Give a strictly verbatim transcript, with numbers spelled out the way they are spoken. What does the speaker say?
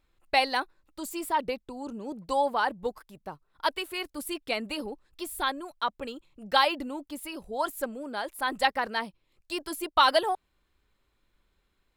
ਪਹਿਲਾਂ ਤੁਸੀਂ ਸਾਡੇ ਟੂਰ ਨੂੰ ਦੋ ਵਾਰ ਬੁੱਕ ਕੀਤਾ ਅਤੇ ਫਿਰ ਤੁਸੀਂ ਕਹਿੰਦੇ ਹੋ ਕੀ ਸਾਨੂੰ ਆਪਣੀ ਗਾਈਡ ਨੂੰ ਕਿਸੇ ਹੋਰ ਸਮੂਹ ਨਾਲ ਸਾਂਝਾ ਕਰਨਾ ਹੈ। ਕੀ ਤੁਸੀਂ ਪਾਗਲ ਹੋ?